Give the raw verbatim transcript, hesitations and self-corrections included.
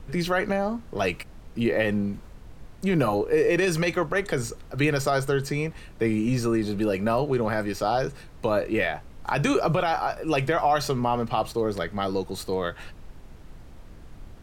these right now. Like, yeah, and you know, it, it is make or break because being a size thirteen, they easily just be like, no, we don't have your size. But yeah, I do. But I, I like there are some mom and pop stores like my local store